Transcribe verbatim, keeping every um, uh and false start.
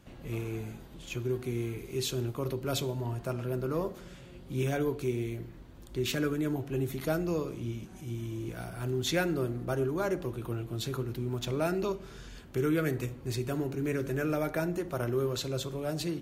Eh, yo creo que eso en el corto plazo vamos a estar largándolo y es algo que, que ya lo veníamos planificando y, y a, anunciando en varios lugares porque con el Consejo lo estuvimos charlando, pero obviamente necesitamos primero tener la vacante para luego hacer la subrogancia.